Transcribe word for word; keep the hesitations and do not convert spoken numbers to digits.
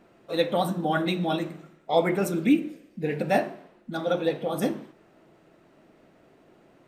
electrons in bonding molecule orbitals will be greater than number of electrons in